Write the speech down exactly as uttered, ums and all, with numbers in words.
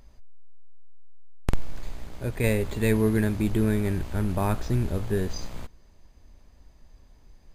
Okay, today we're going to be doing an unboxing of this